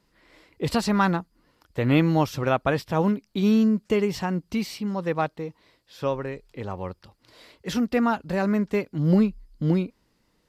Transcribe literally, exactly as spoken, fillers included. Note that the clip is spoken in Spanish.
Esta semana tenemos sobre la palestra un interesantísimo debate sobre el aborto. Es un tema realmente muy, muy